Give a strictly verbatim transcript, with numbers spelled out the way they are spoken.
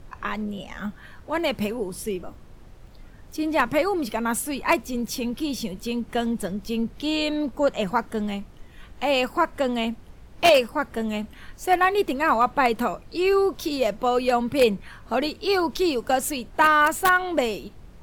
阿娘，阮的皮肤有水无？真正皮肤毋是干那水，爱真清气，像真光泽、真紧骨，会发光的，会发光的，会发光的。所以咱一定要互我拜托有气的保养品，互你有气又个水，打赏袂